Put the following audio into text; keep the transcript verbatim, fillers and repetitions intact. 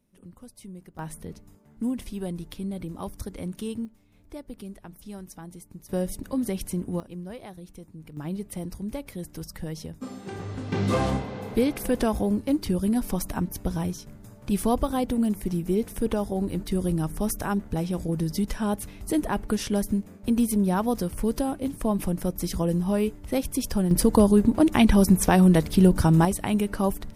und Kostüme gebastelt. Nun fiebern die Kinder dem Auftritt entgegen. Der beginnt am vierundzwanzigsten zwölften um sechzehn Uhr im neu errichteten Gemeindezentrum der Christuskirche. Wildfütterung im Thüringer Forstamtsbereich. Die Vorbereitungen für die Wildfütterung im Thüringer Forstamt Bleicherode-Südharz sind abgeschlossen. In diesem Jahr wurde Futter in Form von vierzig Rollen Heu, sechzig Tonnen Zuckerrüben und eintausendzweihundert Kilogramm Mais eingekauft.